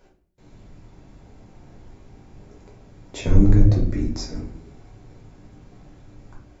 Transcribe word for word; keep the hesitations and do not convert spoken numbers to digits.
чанга тупица